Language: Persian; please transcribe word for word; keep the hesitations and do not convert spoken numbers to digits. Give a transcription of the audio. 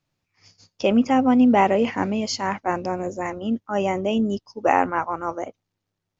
که میتوانیم برای همهی شهروندان زمین آیندهای نیکو به ارمغان آوریم.